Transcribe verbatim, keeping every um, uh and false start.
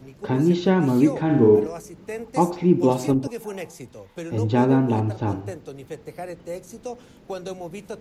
Kanisha Marie Kando, Oxley Blossom, en Jalan Lam Sam.